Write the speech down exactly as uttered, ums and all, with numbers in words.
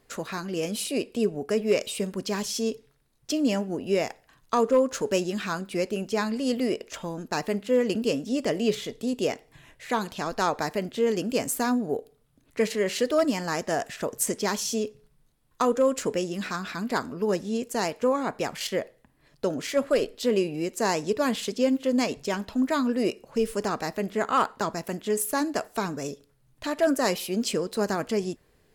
储行连续第五个月宣布加息。今年五月，澳洲储备银行决定将利率从 百分之零点一 的历史低点上调到 百分之零点三五， 这是十多年来的首次加息。澳洲储备银行行长洛伊在周二表示，董事会致力于在一段时间之内将通胀率恢复到 百分之二 到 百分之三 的范围。他正在寻求做到这一